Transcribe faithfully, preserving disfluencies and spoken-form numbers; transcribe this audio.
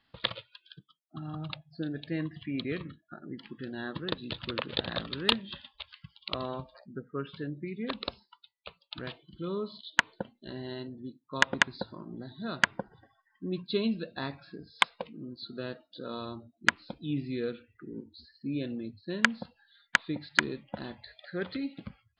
Uh, so in the tenth period, uh, we put an average equal to average of the first ten periods, bracket closed, and we copy this formula here. We change the axis so that uh, it's easier to see and make sense. Fixed it at thirty,